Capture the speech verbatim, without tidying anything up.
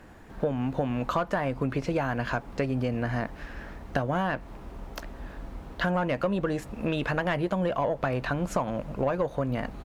ผมผมเข้าใจคุณพิชยานะครับใจเย็นๆนะฮะแต่ว่าทางเราเนี่ยก็มีบริษัทมีพนักงานที่ต้องเลย์ออฟออกไปทั้งสองร้อยกว่าคนเนี่ย